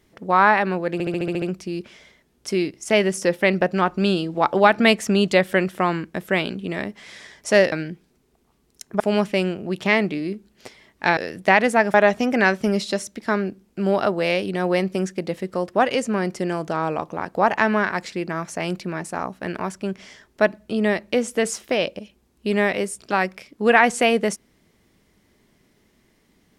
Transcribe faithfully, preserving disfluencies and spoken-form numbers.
why am I willing to to say this to a friend but not me? What what makes me different from a friend, you know? So um a formal thing we can do, uh, that is like, but I think another thing is just become more aware, you know, when things get difficult. What is my internal dialogue like? What am I actually now saying to myself? And asking, but, you know, is this fair? You know, it's like, would I say this